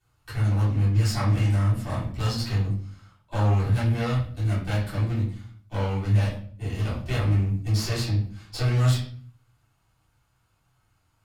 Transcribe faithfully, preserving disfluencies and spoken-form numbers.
kører han rundt med mere samme A og R fra pladselskabet, og han hører den her Bad Company, og vil have, eller beder om en, en session, så vil han også